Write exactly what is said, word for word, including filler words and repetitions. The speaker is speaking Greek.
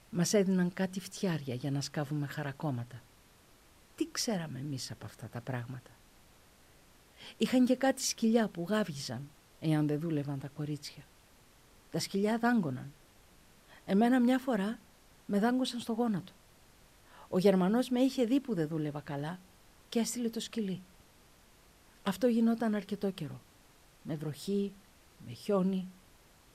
Μας έδιναν κάτι φτιάρια για να σκάβουμε χαρακόμματα. Τι ξέραμε εμείς από αυτά τα πράγματα. Είχαν και κάτι σκυλιά που γάβγιζαν, εάν δεν δούλευαν τα κορίτσια. Τα σκυλιά δάγκωναν. Εμένα μια φορά με δάγκωσαν στο γόνατο. Ο Γερμανός με είχε δει που δεν δούλευα καλά και έστειλε το σκυλί. Αυτό γινόταν αρκετό καιρό. Με βροχή, με χιόνι,